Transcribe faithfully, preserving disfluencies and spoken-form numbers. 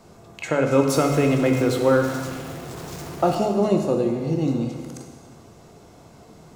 Try to build something and make this work. I can't go any further, you're hitting me.